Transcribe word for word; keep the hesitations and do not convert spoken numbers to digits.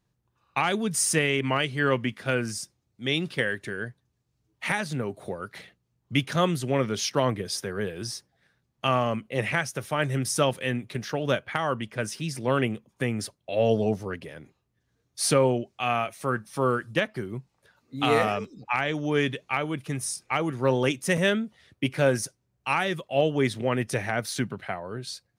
I would say My Hero because main character has no quirk, becomes one of the strongest there is, um, and has to find himself and control that power because he's learning things all over again. So uh, for for Deku, yeah. um, I would I would cons I would relate to him because I've always wanted to have superpowers.